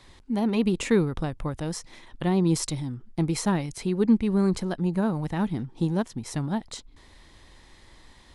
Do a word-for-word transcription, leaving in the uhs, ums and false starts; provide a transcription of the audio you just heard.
"That may be true," replied Porthos, "but I am used to him, and besides, he wouldn't be willing to let me go without him. He loves me so much."